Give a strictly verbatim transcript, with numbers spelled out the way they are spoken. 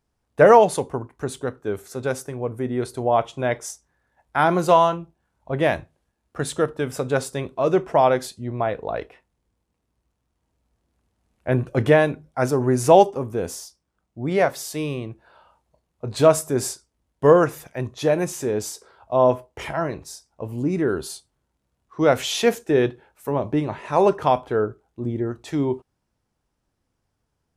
They're also pre prescriptive, suggesting what videos to watch next. Amazon, again, prescriptive, suggesting other products you might like. And again, as a result of this, we have seen just this birth and genesis of parents, of leaders who have shifted from being a helicopter leader to